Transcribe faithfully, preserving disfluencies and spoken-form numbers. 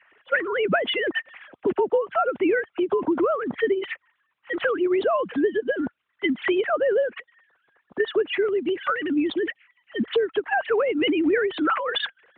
Finally, by chance, Popopo thought of the Earth people who dwell in cities, and so he resolved to visit them and see how they lived. This would surely be fine amusement, and serve to pass away many wearisome hours.